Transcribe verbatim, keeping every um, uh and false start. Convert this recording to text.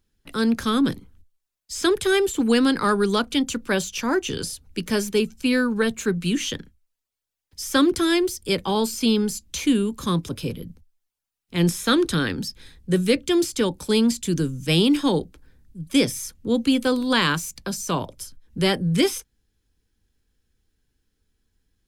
uncommon. Sometimes women are reluctant to press charges because they fear retribution. Sometimes it all seems too complicated. And sometimes the victim still clings to the vain hope this will be the last assault, that this